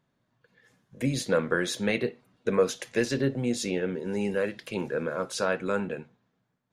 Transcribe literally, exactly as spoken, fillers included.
These numbers made it the most visited museum in the United Kingdom outside London.